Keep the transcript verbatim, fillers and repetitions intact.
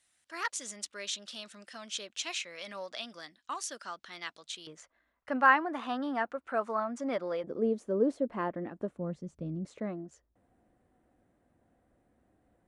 Perhaps his inspiration came from cone-shaped Cheshire in Old England, also called pineapple cheese, combined with the hanging up of provolones in Italy that leaves the looser pattern of the four sustaining strings.